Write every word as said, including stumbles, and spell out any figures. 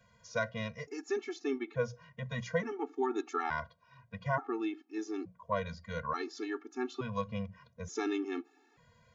second. It's interesting because if they trade him before the draft, the cap relief isn't quite as good, right? So you're potentially looking at sending him